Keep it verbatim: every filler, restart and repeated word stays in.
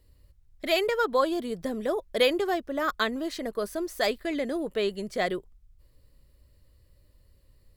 రెండవ బోయర్ యుద్ధంలో, రెండు వైపులా అన్వేషణ కోసం సైకిళ్లను ఉపయోగించారు.